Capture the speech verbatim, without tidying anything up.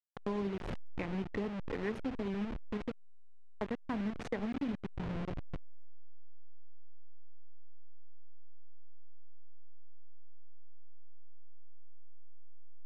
يعني بجد لسه كلمت حاجات عن نفسي عمري ما كنت بعملها.